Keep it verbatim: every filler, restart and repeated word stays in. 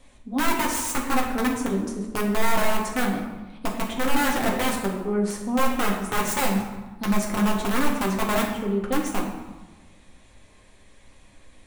What a sad coincidence has been there all the time. If the killers at Westwood were as horrified as they said, and his conventionalities would actually please them.